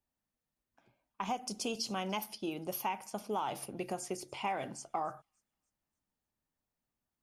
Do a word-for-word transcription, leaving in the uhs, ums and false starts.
I had to teach my nephew the facts of life because his parents are